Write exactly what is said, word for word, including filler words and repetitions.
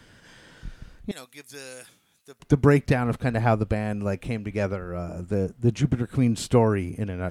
you know, give the the, the breakdown of kind of how the band like came together, uh, the the Jupiter Queen story in a